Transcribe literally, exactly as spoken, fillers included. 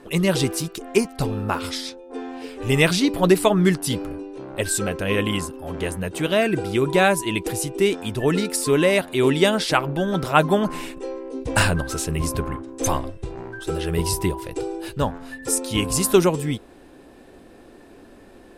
énergétique est en marche. L'énergie prend des formes multiples. Elle se matérialise en gaz naturel, biogaz, électricité, hydraulique, solaire, éolien, charbon, dragon... Ah non, ça, ça n'existe plus. Enfin, ça n'a jamais existé en fait. Non, ce qui existe aujourd'hui,